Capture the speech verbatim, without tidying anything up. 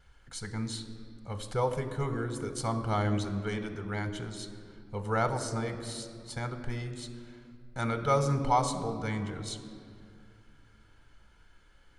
Mexicans, of stealthy cougars that sometimes invaded the ranches, of rattlesnakes, centipedes, and a dozen possible dangers.